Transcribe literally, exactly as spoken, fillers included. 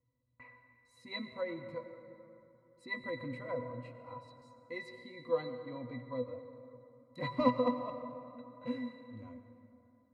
Siempre, Siempre Contreras asks, is Hugh Grant your big brother? No.